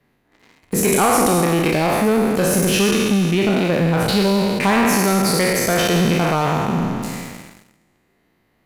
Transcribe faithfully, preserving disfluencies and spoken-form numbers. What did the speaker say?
Es gibt außerdem Belege dafür, dass die Beschuldigten während ihrer Inhaftierung keinen Zugang zu Rechtsbeiständen ihrer Wahl hatten.